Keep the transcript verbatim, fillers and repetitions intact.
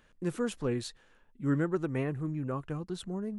In the first place, you remember the man whom you knocked out this morning?